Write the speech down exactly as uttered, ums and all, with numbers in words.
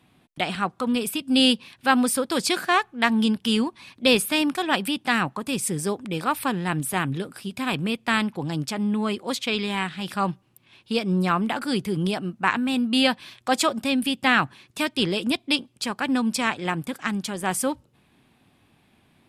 Đại học Công nghệ Sydney và một số tổ chức khác đang nghiên cứu để xem các loại vi tảo có thể sử dụng để góp phần làm giảm lượng khí thải metan của ngành chăn nuôi Australia hay không. Hiện nhóm đã gửi thử nghiệm bã men bia có trộn thêm vi tảo theo tỷ lệ nhất định cho các nông trại làm thức ăn cho gia súc.